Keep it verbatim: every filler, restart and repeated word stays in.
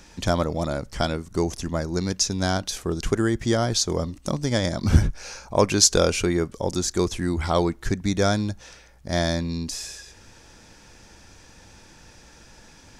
Time I don't want to kind of go through my limits in that for the Twitter A P I, so I don't think I am. I'll just uh, show you, I'll just go through how it could be done, and